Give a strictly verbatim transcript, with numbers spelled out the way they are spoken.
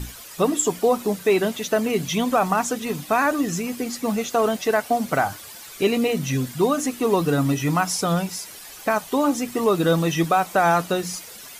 Vamos supor que um feirante está medindo a massa de vários itens que um restaurante irá comprar. Ele mediu doze quilogramas de maçãs, quatorze quilogramas de batatas,